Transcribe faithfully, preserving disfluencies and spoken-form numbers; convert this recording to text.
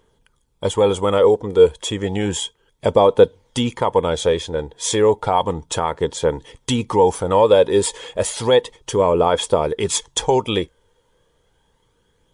as well as when I open the T V news about that decarbonization and zero carbon targets and degrowth and all that is a threat to our lifestyle. It's totally